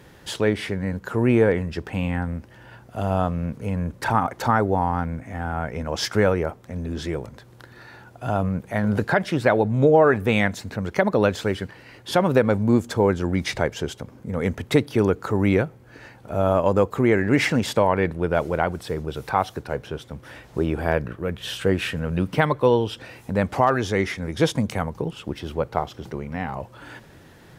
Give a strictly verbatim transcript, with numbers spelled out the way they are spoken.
Legislation in Korea, in Japan, um, in ta Taiwan, uh, in Australia, and New Zealand. Um, and the countries that were more advanced in terms of chemical legislation, some of them have moved towards a REACH-type system. You know, in particular, Korea. Uh, although Korea originally started with a, what I would say was a TSCA-type system, where you had registration of new chemicals and then prioritization of existing chemicals, which is what TSCA is doing now.